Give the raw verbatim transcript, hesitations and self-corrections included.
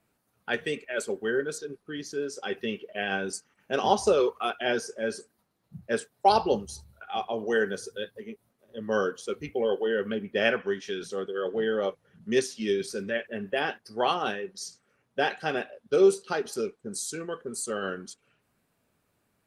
I think as awareness increases, I think as, and also uh, as, as, as problems uh, awareness uh, emerge. So people are aware of maybe data breaches, or they're aware of misuse, and that, and that drives that kind of, those types of consumer concerns